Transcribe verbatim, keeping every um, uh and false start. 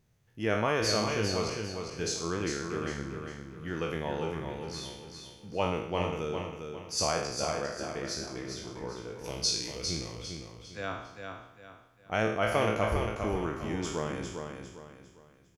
Yeah, my assumption was was this earlier during You're Living All Over Me. One one of the one of the sides of that record basically was recorded at Fun City, but who knows? Who knows? Yeah, yeah, yeah. I I found a couple of cool reviews, Ryan.